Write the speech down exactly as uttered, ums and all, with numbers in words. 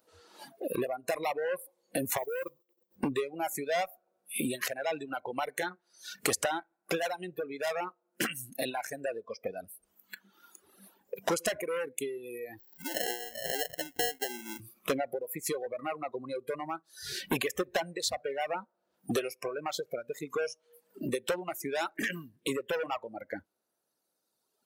levantar la voz en favor de una ciudad y en general de una comarca que está claramente olvidada en la agenda de Cospedal. Cuesta creer que haya gente que tenga por oficio gobernar una comunidad autónoma y que esté tan desapegada de los problemas estratégicos de toda una ciudad y de toda una comarca.